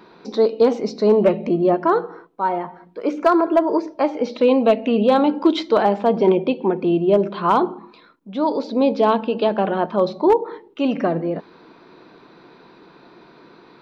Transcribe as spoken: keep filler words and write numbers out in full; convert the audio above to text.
S strain bacteria का पाया। तो इसका मतलब उस एस स्ट्रेन बैक्टीरिया में कुछ तो ऐसा जेनेटिक मटेरियल था जो उसमें जाके क्या कर रहा था, उसको किल कर दे रहा।